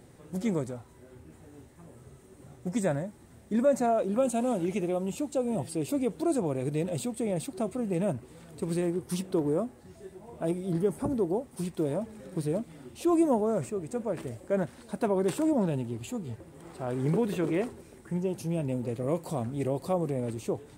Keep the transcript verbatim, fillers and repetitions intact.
웃긴 거죠. 웃기잖아요. 일반 차, 일반 차는 이렇게 들어가면 쇼크 작용이 없어요. 쇼크가 부러져 버려요. 근데 얘는, 쇼크 작용이 아니라 쇼크 타워 풀릴 때는, 저 보세요. 여기 구십 도고요. 아, 이게 일변 팡도고, 구십 도예요. 보세요. 쇼크 먹어요. 쇼크, 점프할 때. 그러니까 갖다 박을 때 쇼크 먹는다는 얘기예요. 쇼크. 자, 인보드 쇼크에 굉장히 중요한 내용입니다. 러커암. 이 러커암으로 해가지고 쇼크.